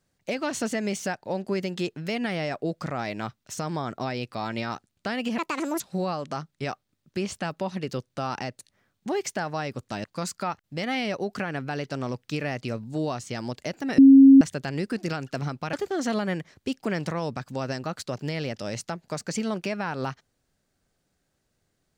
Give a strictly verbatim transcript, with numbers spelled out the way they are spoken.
Ekassa se, missä on kuitenkin Venäjä ja Ukraina samaan aikaan ja tai ainakin herättää huolta ja pistää pohdituttaa, että voiko tämä vaikuttaa, koska Venäjä ja Ukrainan välit on ollut kireet jo vuosia, mutta että me ymmärtäisiin tätä nykytilannetta vähän paremmin. Otetaan sellainen pikkuinen throwback vuoteen kaksituhattaneljätoista, koska silloin keväällä